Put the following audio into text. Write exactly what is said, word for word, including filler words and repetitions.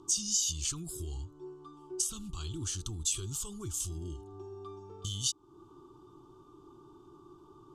惊喜生活，三百六十度全方位服务。一